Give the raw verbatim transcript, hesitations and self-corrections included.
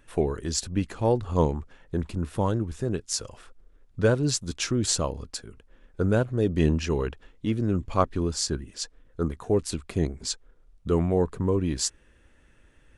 for is to be called home and confined within itself. That is the true solitude, and that may be enjoyed even in populous cities and the courts of kings, though more commodious.